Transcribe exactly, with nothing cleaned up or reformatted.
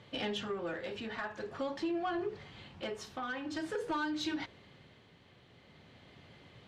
inch ruler. If you have the quilting one, it's fine, just as long as you